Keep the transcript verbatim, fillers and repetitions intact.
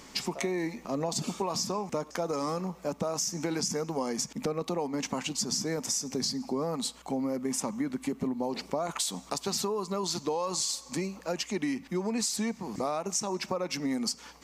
Porque a nossa população, tá, cada ano, está se envelhecendo mais. Então, naturalmente, a partir de sessenta, sessenta e cinco anos, como é bem sabido aqui pelo mal de Parkinson, as pessoas, né, os idosos, vêm adquirir. E o município, da área de saúde de Pará de Minas,